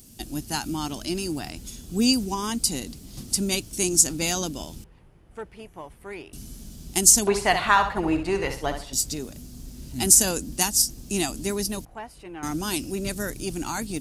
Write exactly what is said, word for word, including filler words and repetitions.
with that model anyway. We wanted to make things available for people free. And so we, we said, how can we do this? Let's just do it. And so that's, you know, there was no question in our mind. We never even argued